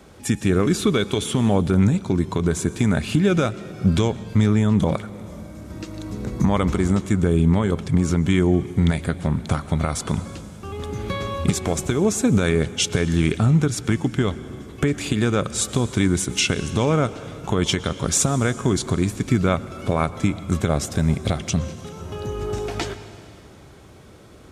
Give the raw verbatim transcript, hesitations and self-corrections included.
Citirali su da je to suma od nekoliko desetina hiljada do milion dolara. Moram priznati da je i moj optimizam bio u nekakvom takvom rasponu. Ispostavilo se da je štedljivi Anders prikupio pet hiljada sto trideset šest dolara koje će, kako je sam rekao, iskoristiti da plati zdravstveni račun.